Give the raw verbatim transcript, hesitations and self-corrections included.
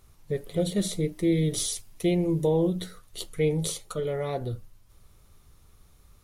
The closest city is Steamboat Springs, Colorado.